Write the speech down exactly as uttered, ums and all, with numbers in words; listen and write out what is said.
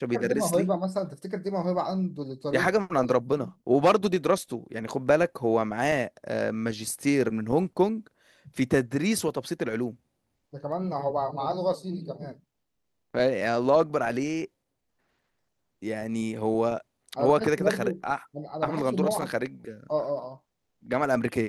تفتكر دي فبيدرس لي. موهبة مثلا، تفتكر دي موهبة عنده دي لطريقة؟ حاجة من عند ربنا، وبرضه دي دراسته. يعني خد بالك هو معاه آه، ماجستير من هونج كونج في تدريس وتبسيط العلوم. ده كمان هو معاه لغة صيني كمان. ف- يعني الله أكبر عليه. يعني هو انا هو كده بحس كده خارج. برضو، أح- انا أنا أحمد بحس ان غندور أصلا هو، خريج اه اه اه الجامعة الأمريكية.